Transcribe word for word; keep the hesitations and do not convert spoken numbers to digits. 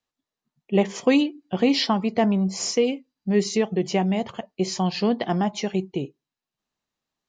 Les fruits, riches en vitamine C, mesurent de diamètre et sont jaunes à maturité.